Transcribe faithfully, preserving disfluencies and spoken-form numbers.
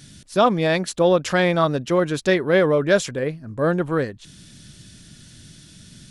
Some Yanks stole a train on the Georgia State Railroad yesterday and burned a bridge.